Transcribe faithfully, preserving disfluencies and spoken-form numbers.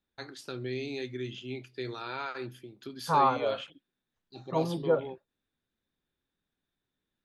Sagres também, a igrejinha que tem lá, enfim, tudo isso aí eu Cara, acho que o próximo eu vou.